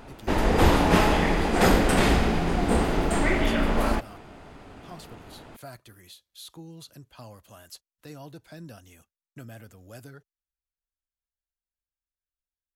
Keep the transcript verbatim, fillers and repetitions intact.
Hospitals, factories, schools, and power plants, they all depend on you, no matter the weather